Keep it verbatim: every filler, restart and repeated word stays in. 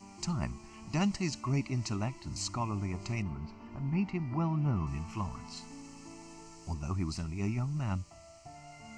time, Dante's great intellect and scholarly attainment had made him well known in Florence, although he was only a young man.